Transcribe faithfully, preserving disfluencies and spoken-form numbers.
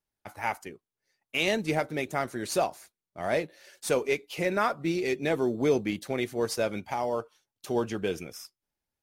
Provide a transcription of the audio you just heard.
have to have to. And you have to make time for yourself. All right. So it cannot be, it never will be twenty-four seven power towards your business.